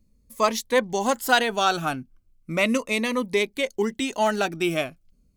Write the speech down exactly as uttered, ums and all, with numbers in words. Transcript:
ਫਰਸ਼ 'ਤੇ ਬਹੁਤ ਸਾਰੇ ਵਾਲ ਹਨ। ਮੈਨੂੰ ਇਹਨਾਂ ਨੂੰ ਦੇਖ ਕੇ ਉਲਟੀ ਆਉਣ ਲੱਗਦੀ ਹੈ।